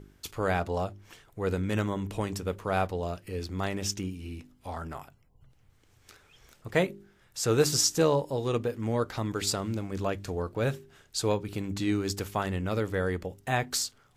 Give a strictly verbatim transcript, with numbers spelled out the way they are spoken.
parabola, where the minimum point of the parabola is minus dE r naught. Okay, so this is still a little bit more cumbersome than we'd like to work with. So what we can do is define another variable x,